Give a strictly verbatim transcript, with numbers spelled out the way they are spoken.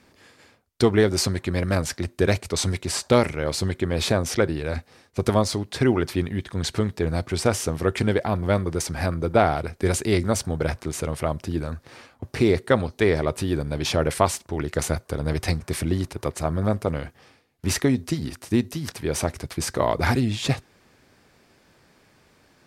då blev det så mycket mer mänskligt direkt och så mycket större och så mycket mer känslor i det. Så att det var en så otroligt fin utgångspunkt i den här processen, för då kunde vi använda det som hände där, deras egna små berättelser om framtiden, och peka mot det hela tiden när vi körde fast på olika sätt eller när vi tänkte för litet att så här, men vänta nu, vi ska ju dit, det är dit vi har sagt att vi ska, det här är ju jätte